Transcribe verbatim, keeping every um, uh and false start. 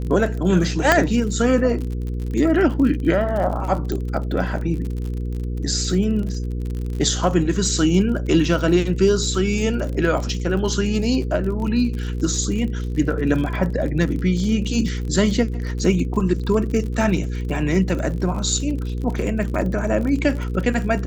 بقول لك هم مش محتاجين صيني. يا لهوي يا عبدو عبدو يا حبيبي، الصين اصحابي اللي في الصين اللي شغالين في الصين اللي ما يعرفوش يتكلموا صيني قالوا لي الصين لما حد اجنبي بيجي زيك زي كل الدول الثانيه، يعني انت مقدم على الصين وكانك مقدم على امريكا وكانك مقدم